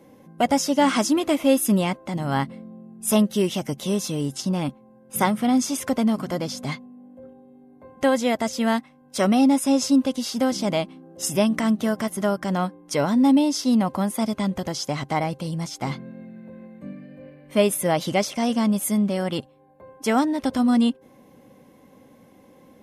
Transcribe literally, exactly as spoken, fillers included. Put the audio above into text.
私が初めてフェイスに会ったのはせんきゅうひゃくきゅうじゅういちねんサンフランシスコでのことでした。当時私は著名な精神的指導者で自然環境活動家のジョアンナ・メイシーのコンサルタントとして働いていました。フェイスは東海岸に住んでおり、ジョアンナと共に